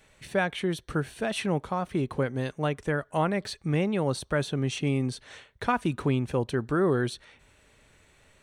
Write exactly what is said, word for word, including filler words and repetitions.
Manufactures professional coffee equipment like their Onyx manual espresso machines, Coffee Queen filter brewers,